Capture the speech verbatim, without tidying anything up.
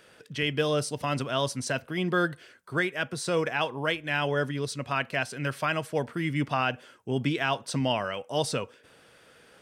Jay Billis, LaFonso Ellis, and Seth Greenberg. Great episode out right now wherever you listen to podcasts, and their Final Four preview pod will be out tomorrow. Also,